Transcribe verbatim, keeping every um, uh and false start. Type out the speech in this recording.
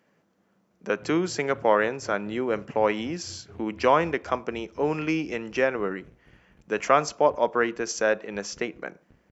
the two Singaporeans are new employees who joined the company only in January the transport operator said in a statement